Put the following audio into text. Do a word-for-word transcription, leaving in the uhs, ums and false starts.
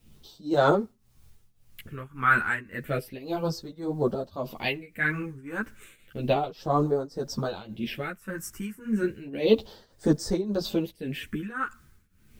hier nochmal ein etwas längeres Video, wo darauf eingegangen wird. Und da schauen wir uns jetzt mal an. Die Schwarzwaldstiefen sind ein Raid für zehn bis fünfzehn Spieler.